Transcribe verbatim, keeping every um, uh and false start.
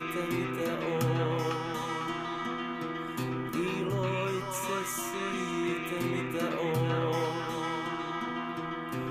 Te on. Iloitse siitä mitä on.